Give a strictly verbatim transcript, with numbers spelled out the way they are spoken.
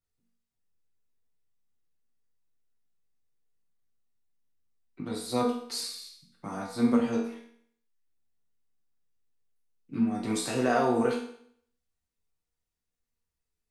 بالظبط. فعايزين براحتنا. ما دي مستحيلة أوي ورخمة.